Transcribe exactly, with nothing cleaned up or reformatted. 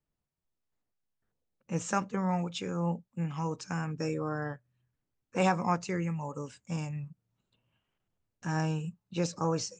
Is something wrong with you and the whole time they are, they have an ulterior motive. And I just always say